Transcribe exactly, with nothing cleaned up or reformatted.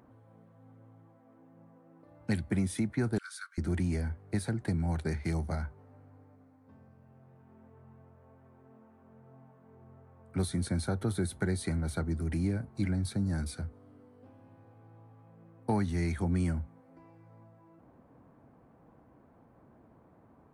El principio de la sabiduría es el temor de Jehová. Los insensatos desprecian la sabiduría y la enseñanza. Oye, hijo mío,